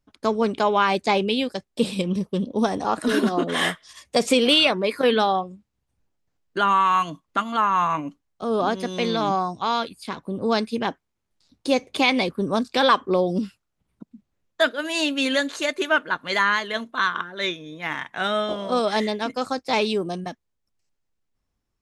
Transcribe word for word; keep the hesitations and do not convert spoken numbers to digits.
กระวนกระวายใจไม่อยู่กับเกมเลยคุณอ้วนอ้อเคยลองแล้วแต่ซีรีส์ยังไม่เคยลองลองต้องลองเอออือ้อจะไปมลองอ้ออิจฉาคุณอ้วนที่แบบเครียดแค่ไหนคุณอ้วนก็หลับลงแต่ก็มีมีเรื่องเครียดที่แบบหลับไม่ได้เรื่องปลาอะไรอย่างเงี้ยเออเออเอออันนั้นอ้อก็เข้าใจอยู่มันแบบ